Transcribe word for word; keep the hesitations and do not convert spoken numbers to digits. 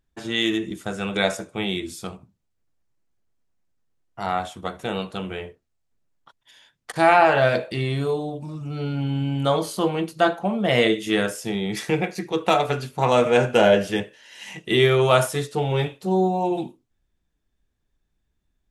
E fazendo graça com isso. Acho bacana também. Cara, eu hum, não sou muito da comédia, assim, te contava de falar a verdade. Eu assisto muito.